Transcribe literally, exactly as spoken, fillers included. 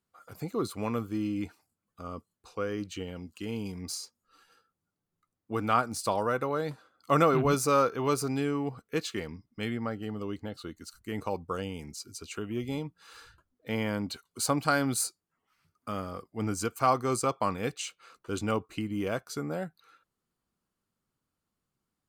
I think it was one of the uh, Play Jam games would not install right away. Oh no, it mm-hmm. was uh, it was a new itch game. Maybe my game of the week next week. It's a game called Brains. It's a trivia game, and sometimes uh, when the zip file goes up on itch, there's no P D X in there.